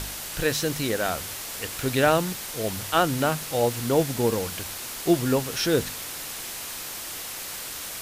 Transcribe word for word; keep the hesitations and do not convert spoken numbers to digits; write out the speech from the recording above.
presenterar ett program om Anna av Novgorod, Olof Sköt.